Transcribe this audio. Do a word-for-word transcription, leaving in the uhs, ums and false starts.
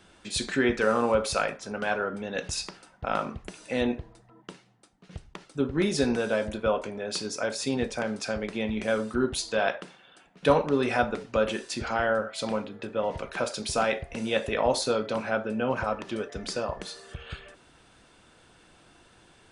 to create their own websites in a matter of minutes. Um, and the reason that I'm developing this is I've seen it time and time again. You have groups that don't really have the budget to hire someone to develop a custom site, and yet they also don't have the know-how to do it themselves.